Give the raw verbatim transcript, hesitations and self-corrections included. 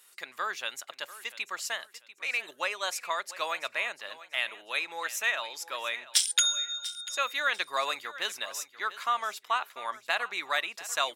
conversions up to fifty percent, meaning way less carts going abandoned and way more sales going... So if you're into growing your business, your commerce platform better be ready to sell